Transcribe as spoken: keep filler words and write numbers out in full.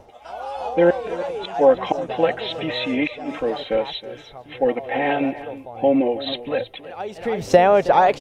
There for a complex speciation process for the pan-homo split. Ice cream sandwich. I